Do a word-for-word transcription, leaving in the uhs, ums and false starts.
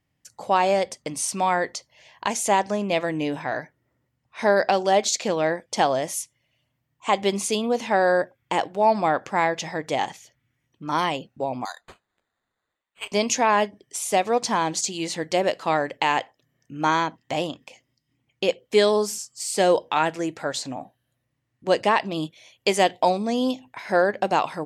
quiet and smart, I sadly never knew her. Her alleged killer, Tellis, had been seen with her at Walmart prior to her death. My Walmart. Then tried several times to use her debit card at my bank. It feels so oddly personal. What got me is I'd only heard about her